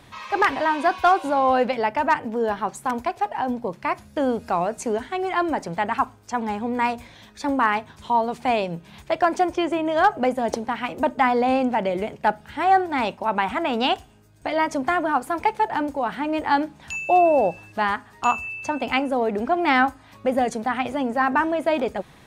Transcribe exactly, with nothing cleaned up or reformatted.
Các bạn đã làm rất tốt rồi. Vậy là các bạn vừa học xong cách phát âm của các từ có chứa hai nguyên âm mà chúng ta đã học trong ngày hôm nay trong bài Hall of Fame. Vậy còn chần chừ gì nữa? Bây giờ chúng ta hãy bật đài lên và để luyện tập hai âm này qua bài hát này nhé. Vậy là chúng ta vừa học xong cách phát âm của hai nguyên âm O và O trong tiếng Anh rồi, đúng không nào? Bây giờ chúng ta hãy dành ra ba mươi giây để tập